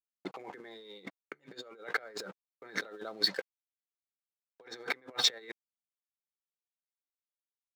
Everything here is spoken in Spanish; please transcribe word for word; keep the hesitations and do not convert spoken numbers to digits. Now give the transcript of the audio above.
y como que me, me empezó a doler la cabeza con el trago y la música. Por eso fue que me marché ahí.